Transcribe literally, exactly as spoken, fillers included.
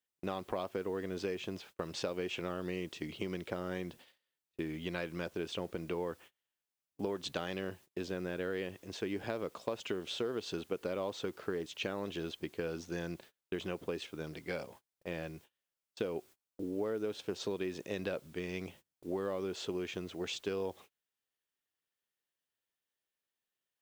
nonprofit organizations, from Salvation Army to Humankind to United Methodist Open Door. Lord's Diner is in that area. And so you have a cluster of services, but that also creates challenges because then there's no place for them to go. And so where those facilities end up being, where are those solutions? We're still